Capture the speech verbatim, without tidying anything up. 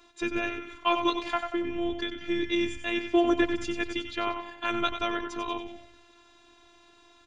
Today, I've got Catherine Morgan, who is a former Deputy Head Teacher and Math Director of